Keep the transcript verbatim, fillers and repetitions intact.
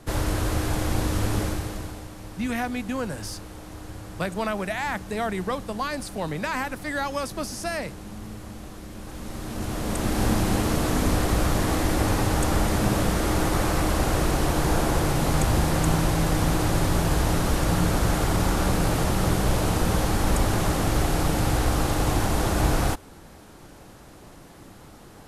Do you have me doing this? Like when I would act, they already wrote the lines for me. Now I had to figure out what I was supposed to say.